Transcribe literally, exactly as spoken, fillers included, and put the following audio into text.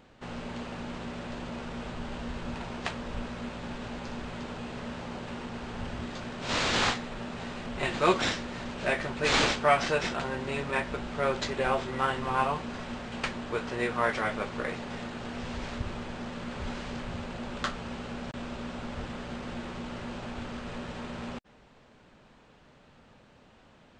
And folks, that completes this process on the new MacBook Pro two thousand nine model with the new hard drive upgrade.